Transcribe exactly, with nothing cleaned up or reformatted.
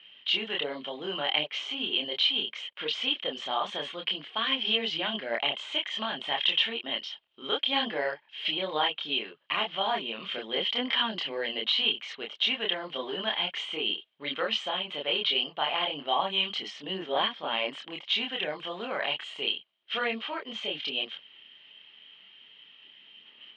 Juvederm Voluma X C in the cheeks perceive themselves as looking five years younger at six months after treatment. Look younger, feel like you. Add volume for lift and contour in the cheeks with Juvederm Voluma X C. Reverse signs of aging by adding volume to smooth laugh lines with Juvederm Volure X C. For important safety information,